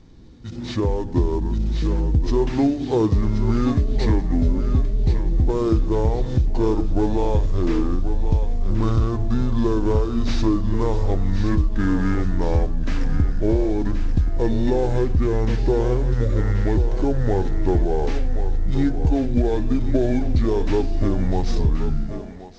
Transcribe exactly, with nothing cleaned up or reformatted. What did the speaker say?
चादर चलो अजमेर चलो, पैगाम करबला है, मेहंदी लगाई सजना हमने तेरे नाम की। और अल्लाह जानता है मोहम्मद का मर्तबा, ये कव्वाली बहुत ज्यादा फेमस है।